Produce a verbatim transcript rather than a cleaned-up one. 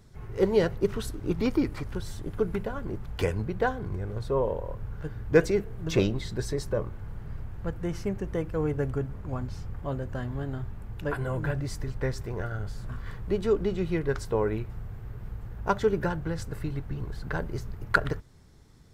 And yet, it was, it did it. It was, it could be done. It can be done, you know. So but that's it. Change the system. But they seem to take away the good ones all the time, ano? Like, no, God is still testing us. Did you did you hear that story? Actually, God blessed the Philippines. God is God, the